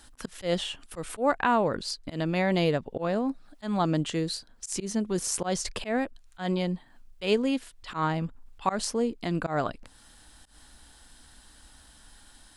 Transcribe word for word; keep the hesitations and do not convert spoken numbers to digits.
the fish for four hours in a marinade of oil and lemon juice, seasoned with sliced carrot, onion, bay leaf, thyme, parsley, and garlic.